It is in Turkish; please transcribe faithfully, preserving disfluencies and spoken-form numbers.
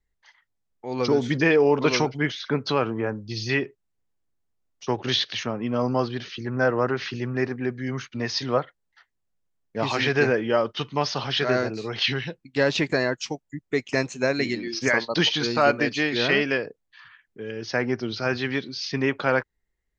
Çok, bir Olabilir. de orada çok Olabilir. büyük sıkıntı var. Yani dizi çok riskli şu an. İnanılmaz bir filmler var ve filmleri bile büyümüş bir nesil var. Ya haşet Kesinlikle. eder. Ya tutmazsa haşet ederler Evet. o ekibi. Gerçekten yani çok büyük beklentilerle geliyor Yani insanlar dışı oraya izlemeye sadece çıkıyor. şeyle e, sen getiriyorsun. Sadece bir Snape